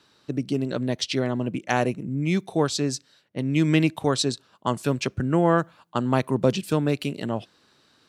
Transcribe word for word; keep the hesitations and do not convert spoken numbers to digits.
the beginning of next year, and I'm going to be adding new courses and new mini courses on Filmtrepreneur, on micro budget filmmaking, and a